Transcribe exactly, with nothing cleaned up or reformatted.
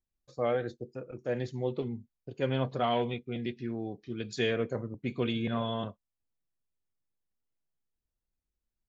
fare rispetto al tennis molto, perché ha meno traumi, quindi più, più leggero, il campo è più piccolino.